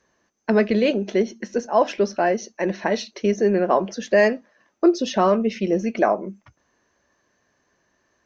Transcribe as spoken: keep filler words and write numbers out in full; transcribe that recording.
Aber gelegentlich ist es aufschlussreich, eine falsche These in den Raum zu stellen und zu schauen, wie viele sie glauben.